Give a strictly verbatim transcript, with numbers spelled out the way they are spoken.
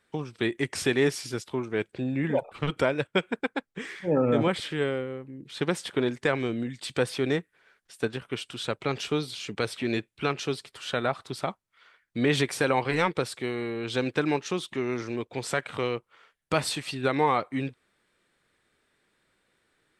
trouve, je vais exceller. Si ça se trouve, je vais être nul total. Et Euh, moi, je suis, euh, je sais pas si tu connais le terme multipassionné. C'est-à-dire que je touche à plein de choses. Je suis passionné de plein de choses qui touchent à l'art, tout ça. Mais j'excelle en rien parce que j'aime tellement de choses que je me consacre euh, pas suffisamment à une